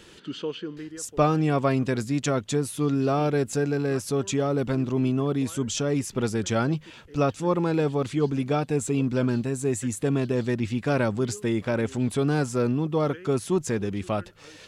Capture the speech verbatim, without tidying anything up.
Spania va interzice accesul la rețelele sociale pentru minorii sub șaisprezece ani. Platformele vor fi obligate să implementeze sisteme de verificare a vârstei care funcționează, nu doar căsuțe de bifat.